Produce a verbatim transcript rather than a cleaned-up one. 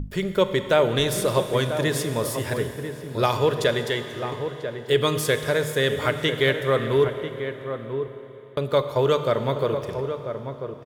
ଫିଙ୍କ ପିତା ଉଣେଇଶଶହ ପଇଁତିରିଶ ମସିହାରେ ଲାହୋର ଚାଲିଯାଇଥିଲେ ଏବଂ ସେଠାରେ ସେ ଭାଟି ଗେଟ୍‌ର ନୂର୍ ଙ୍କ କ୍ଷୌର କର୍ମ କରୁଥିଲେ।